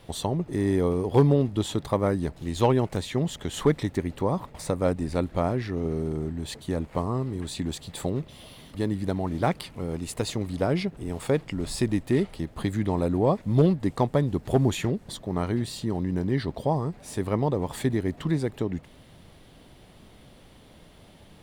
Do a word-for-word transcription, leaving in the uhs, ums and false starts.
ensemble et euh, remonte de ce travail les orientations, ce que souhaitent les territoires. Ça va des alpages, euh, le ski alpin, mais aussi le ski de fond. Bien évidemment les lacs, euh, les stations-villages. Et en fait, le C D T, qui est prévu dans la loi, monte des campagnes de promotion. Ce qu'on a réussi en une année, je crois, hein, c'est vraiment d'avoir fédéré tous les acteurs du